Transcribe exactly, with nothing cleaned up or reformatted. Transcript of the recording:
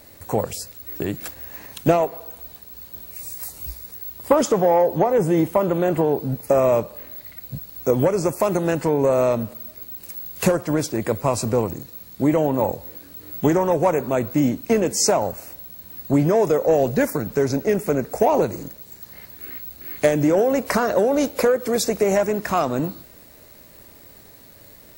of course. See? Now, first of all, what is the fundamental, uh, what is the fundamental um, characteristic of possibility? We don't know. We don't know what it might be in itself. We know they're all different. There's an infinite quality. And the only, only characteristic they have in common